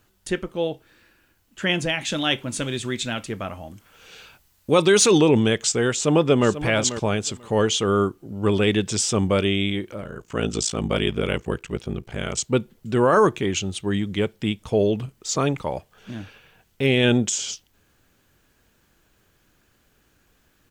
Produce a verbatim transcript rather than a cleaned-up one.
typical transaction like when somebody's reaching out to you about a home? Well, there's a little mix there. Some of them are Some past them are, clients, of course, or related to somebody or friends of somebody that I've worked with in the past. But there are occasions where you get the cold sign call. Yeah. And